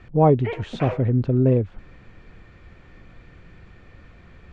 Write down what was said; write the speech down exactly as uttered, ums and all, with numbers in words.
Why did you suffer him to live?